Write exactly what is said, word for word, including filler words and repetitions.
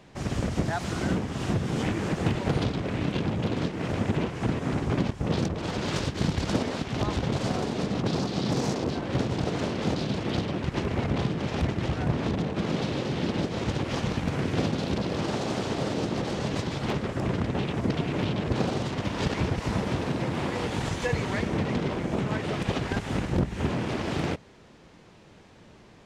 Afternoon. Steady right.